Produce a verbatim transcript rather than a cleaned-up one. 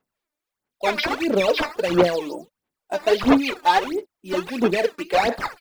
Quan sigui ros, traieu-lo. Afegiu-hi all i el julivert picat